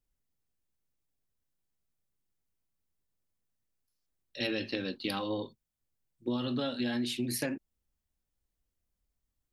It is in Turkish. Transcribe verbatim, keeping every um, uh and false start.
Evet evet ya o bu arada yani şimdi sen